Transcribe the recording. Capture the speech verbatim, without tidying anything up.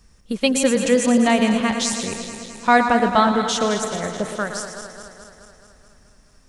He thinks of a drizzling night in Hatch Street, hard by the bonded shores there, the first.